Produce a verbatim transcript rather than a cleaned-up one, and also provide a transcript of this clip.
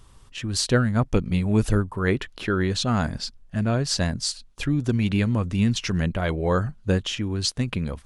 She was staring up at me with her great, curious eyes, and I sensed, through the medium of the instrument I wore, that she was thinking of